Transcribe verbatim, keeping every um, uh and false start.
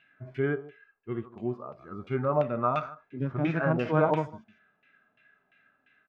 Phil, wirklich großartig. Also Phil Neumann danach, für mich einer der stärksten,